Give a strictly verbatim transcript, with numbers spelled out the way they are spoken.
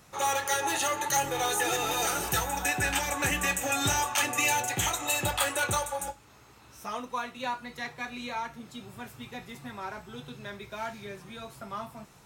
Sound quality आपने check कर लिया। आठ इंची वूफर स्पीकर जिसमें हमारा ब्लूटूथ मेमोरी कार्ड, यूएसबी और तमाम